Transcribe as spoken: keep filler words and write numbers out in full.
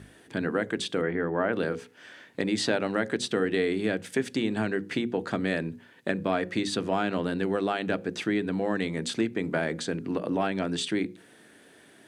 independent record store here where I live, and he said on Record Store Day he had fifteen hundred people come in and buy a piece of vinyl, and they were lined up at three in the morning in sleeping bags and l- lying on the street.